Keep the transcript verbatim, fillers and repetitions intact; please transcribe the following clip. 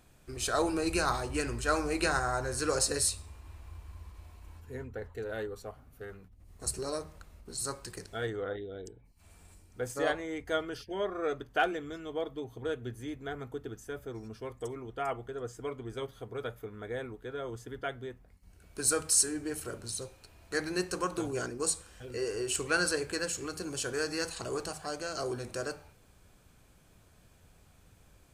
مش اول ما يجي هعينه، مش اول ما يجي هنزله اساسي. فهمتك كده، ايوه صح فهمت. اصل لك بالظبط كده. ايوه ايوه ايوه. بس ف يعني كمشوار بتتعلم منه برضو، وخبرتك بتزيد مهما كنت بتسافر، والمشوار طويل وتعب وكده، بس برضو بيزود خبرتك في المجال وكده، والسي في بتاعك بيتقل. بالظبط السي في بيفرق بالظبط. غير ان انت برضو فاهم. يعني بص، حلو. إيه، شغلانه زي كده، شغلانه المشاريع ديت حلاوتها في حاجه، او الانترنت